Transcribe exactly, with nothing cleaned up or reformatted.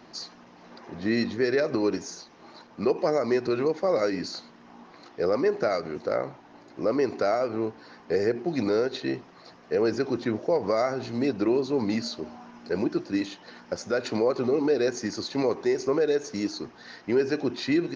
de, de vereadores. No parlamento hoje eu vou falar isso. É lamentável, tá? Lamentável, é repugnante, é um executivo covarde, medroso, omisso. É muito triste. A cidade de Timóteo não merece isso, os timotenses não merecem isso. E um executivo que